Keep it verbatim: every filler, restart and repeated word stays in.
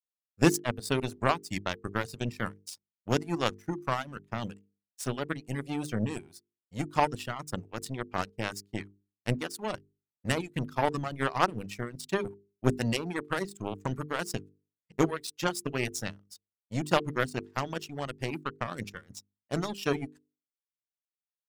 This episode is brought to you by Progressive Insurance. Whether you love true crime or comedy, celebrity interviews or news, you call the shots on what's in your podcast queue. And guess what? Now you can call them on your auto insurance too, with the Name Your Price tool from Progressive. It works just the way it sounds. You tell Progressive how much you want to pay for car insurance, and they'll show you